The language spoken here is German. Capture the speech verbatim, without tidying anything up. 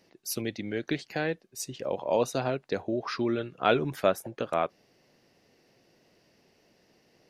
somit die Möglichkeit, sich auch außerhalb der Hochschulen allumfassend beraten.